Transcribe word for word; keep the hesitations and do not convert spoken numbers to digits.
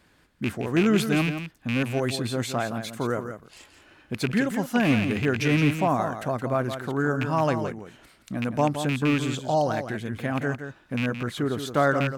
before we lose them and their voices are silenced forever. It's a beautiful thing to hear Jamie Farr talk about his career in Hollywood and the bumps and bruises all actors encounter in their pursuit of stardom